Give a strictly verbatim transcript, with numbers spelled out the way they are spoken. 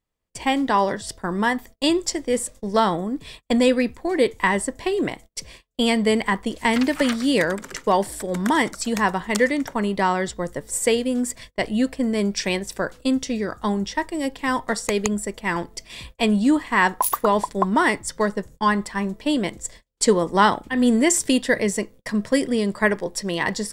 ten dollars per month into this loan, and they report it as a payment. And then at the end of a year, twelve full months, you have one hundred twenty dollars worth of savings that you can then transfer into your own checking account or savings account. And you have twelve full months worth of on-time payments to a loan. I mean, this feature is completely incredible to me. I just